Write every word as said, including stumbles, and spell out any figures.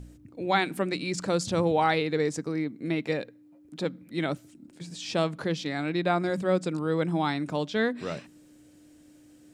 went from the East Coast to Hawaii to basically make it to, you know, th- shove Christianity down their throats and ruin Hawaiian culture. Right.